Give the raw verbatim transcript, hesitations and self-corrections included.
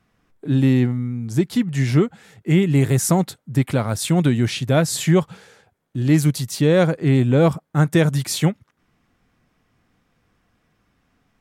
les équipes du jeu et les récentes déclarations de Yoshida sur les outils tiers et leur interdiction.